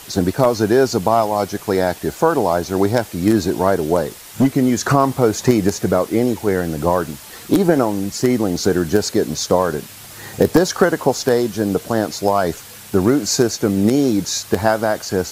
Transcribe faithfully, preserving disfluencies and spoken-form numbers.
And because it is a biologically active fertilizer, we have to use it right away. You can use compost tea just about anywhere in the garden, even on seedlings that are just getting started. At this critical stage in the plant's life, the root system needs to have access